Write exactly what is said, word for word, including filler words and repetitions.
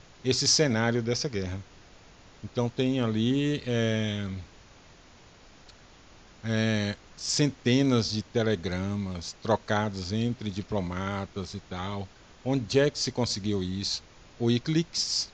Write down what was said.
esse cenário dessa guerra. Então tem ali é, é, centenas de telegramas trocados entre diplomatas e tal. Onde é que se conseguiu isso? O Wikileaks